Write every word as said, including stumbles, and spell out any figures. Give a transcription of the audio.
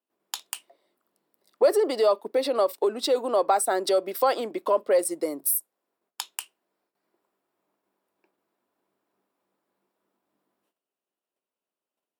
Wetin be the occupation of Olusegun Obasanjo before im become president?